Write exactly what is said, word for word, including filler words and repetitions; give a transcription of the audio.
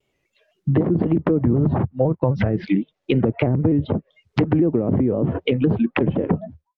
This is reproduced more concisely in the Cambridge Bibliography of English Literature.